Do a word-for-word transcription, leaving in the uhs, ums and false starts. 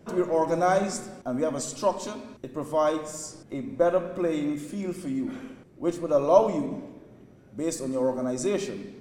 We're organized and we have a structure. It provides a better playing field for you, which would allow you, based on your organization,